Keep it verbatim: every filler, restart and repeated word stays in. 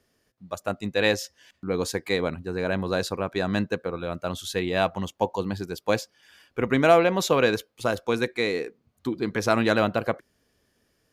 bastante interés. Luego sé que, bueno, ya llegaremos a eso rápidamente, pero levantaron su Serie A unos pocos meses después. Pero primero hablemos sobre, o sea, después de que tú empezaron ya a levantar capital